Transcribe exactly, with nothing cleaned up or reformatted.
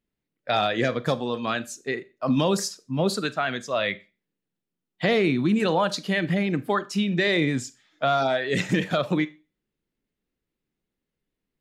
uh, you have a couple of months. It, uh, most most of the time, it's like, hey, we need to launch a campaign in fourteen days. Uh, you know, we